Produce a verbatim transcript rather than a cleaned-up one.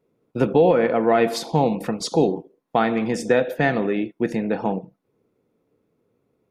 The boy arrives home from school, finding his dead family within the home.